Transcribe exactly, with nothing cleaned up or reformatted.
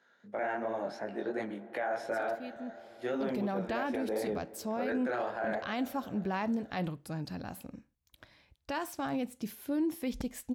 Und genau dadurch zu überzeugen und einfach einen bleibenden Eindruck zu hinterlassen. Das waren jetzt die fünf wichtigsten